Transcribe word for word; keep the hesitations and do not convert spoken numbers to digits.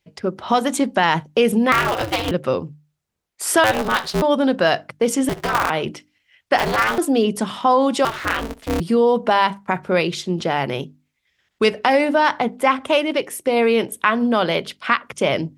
to a Positive Birth is now available. So much more than a book. This is a guide that allows me to hold your hand through your birth preparation journey. With over a decade of experience and knowledge packed in,